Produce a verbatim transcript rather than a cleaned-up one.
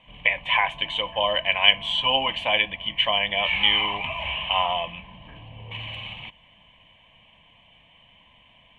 fantastic so far, and I am so excited to keep trying out new um,